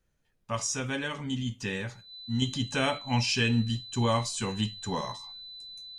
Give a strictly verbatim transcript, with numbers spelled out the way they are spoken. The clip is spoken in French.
Par sa valeur militaire, Nikita enchaîne victoire sur victoire.